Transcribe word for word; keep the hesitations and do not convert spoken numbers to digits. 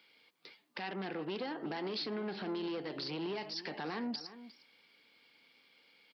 Carme Rovira va néixer en una família d'exiliats catalans